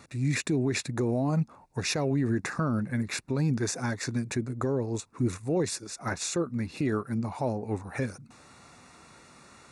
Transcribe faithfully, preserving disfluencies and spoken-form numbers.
Do you still wish to go on, or shall we return and explain this accident to the girls whose voices I certainly hear in the hall overhead?"